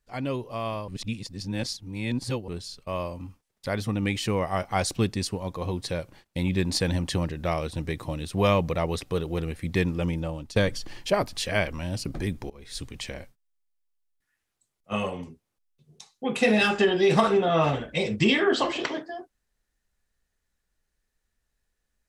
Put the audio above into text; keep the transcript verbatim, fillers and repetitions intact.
I know um, this nest, me and Silvers. Um, so I just want to make sure I, I split this with Uncle Hotep, and you didn't send him two hundred dollars in Bitcoin as well, but I will split it with him. If you didn't, let me know in text. Shout out to Chad, man. That's a big boy, super chat. Um, what Kenny out there? They hunting uh, deer or some shit like that?